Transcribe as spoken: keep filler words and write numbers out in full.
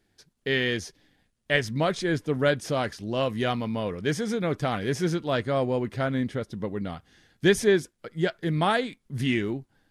is as much as the Red Sox love Yamamoto, this isn't Ohtani. This isn't like, oh, well, we're kind of interested, but we're not. This is, in my view,